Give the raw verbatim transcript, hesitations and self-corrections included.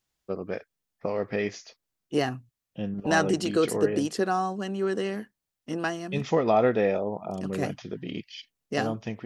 a little bit slower paced Yeah. and more Now, like did you go beach to the beach oriented. at all when you were there in In Miami? Fort Lauderdale, um, we Okay. went to the beach. I Yeah. don't think